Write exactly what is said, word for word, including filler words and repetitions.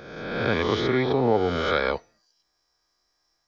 È costruito un nuovo museo.